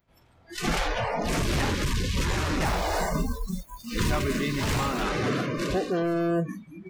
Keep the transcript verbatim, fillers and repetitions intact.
Ich habe wenig Mana. Oh oh.